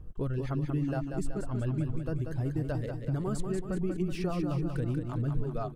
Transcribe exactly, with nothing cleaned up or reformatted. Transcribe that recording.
और अल्हम्दुलिल्लाह इस पर अमल भी होता दिखाई देता है। नमाज प्लेट पर भी इंशाअल्लाह करीम अमल होगा।